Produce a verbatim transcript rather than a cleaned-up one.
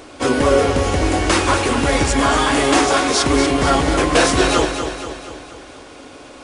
The world, I can raise my hands, I can scream out the best of the